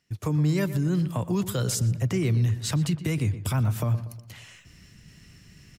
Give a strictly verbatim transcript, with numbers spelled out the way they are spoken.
på mere viden og udbredelsen af det emne, som de begge brænder for.